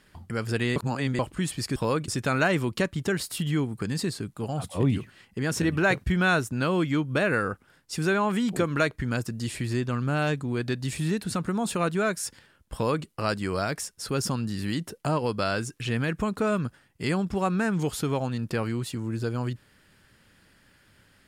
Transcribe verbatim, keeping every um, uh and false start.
Et bah vous allez aimer encore plus puisque Prog, c'est un live au Capitol Studio. Vous connaissez ce grand ah, studio. Oui. Eh bien, c'est les Black Pumas, Know You Better. Si vous avez envie, comme Black Pumas, d'être diffusé dans le mag ou d'être diffusé tout simplement sur Radio Axe, prog radio axe soixante-dix-huit arobase gmail point com. Et on pourra même vous recevoir en interview si vous avez envie.